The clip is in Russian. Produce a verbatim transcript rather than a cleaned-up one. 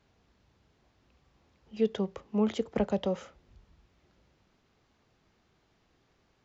ютуб мультик про котов